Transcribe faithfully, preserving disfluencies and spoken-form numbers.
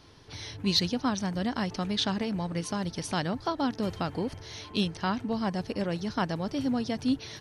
ویژه فرزندان ایتام شهر امام رضا علیه السلام خبر داد و گفت این طرح با هدف ارائه خدمات حمایتی